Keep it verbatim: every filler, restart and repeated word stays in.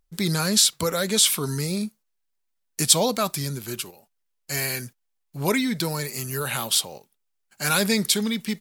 It'd be nice, but I guess for me, it's all about the individual. And what are you doing in your household? And I think too many people